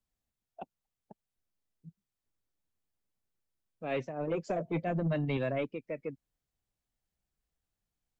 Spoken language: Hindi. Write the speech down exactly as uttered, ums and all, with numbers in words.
भाई साहब एक साथ पीटा तो मन नहीं भरा, एक एक करके।